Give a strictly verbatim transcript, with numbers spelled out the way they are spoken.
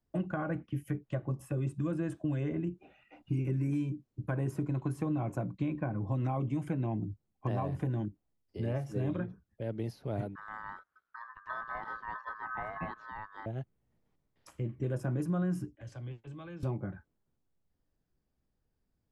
Um cara que, fe- que aconteceu isso duas vezes com ele e ele pareceu que não aconteceu nada, sabe quem, cara? O Ronaldinho Fenômeno. Ronaldo É, Fenômeno, né? esse Você daí lembra? foi abençoado, né? Ele teve essa mesma, les- essa mesma lesão, cara.